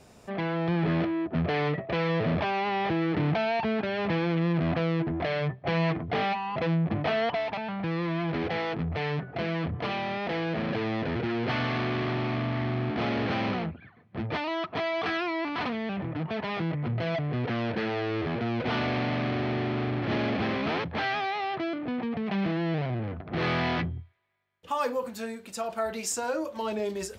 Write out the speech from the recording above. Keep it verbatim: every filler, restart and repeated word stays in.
Hi, welcome to Guitar Paradiso. My name is